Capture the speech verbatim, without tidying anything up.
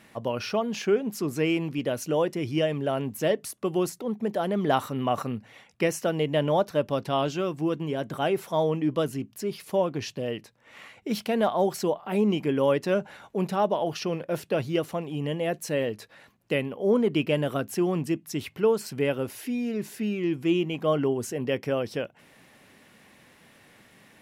Aber schon schön zu sehen, wie das Leute hier im Land selbstbewusst und mit einem Lachen machen. Gestern in der Nordreportage wurden ja drei Frauen über siebzig vorgestellt. Ich kenne auch so einige Leute und habe auch schon öfter hier von ihnen erzählt. Denn ohne die Generation siebzig plus wäre viel, viel weniger los in der Kirche.